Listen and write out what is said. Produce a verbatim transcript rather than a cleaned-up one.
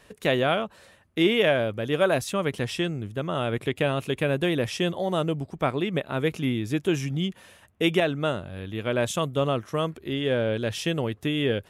qu'ailleurs. Et euh, ben, les relations avec la Chine, évidemment, avec le, entre le Canada et la Chine, on en a beaucoup parlé, mais avec les États-Unis également. Euh, les relations entre Donald Trump et euh, la Chine ont été euh,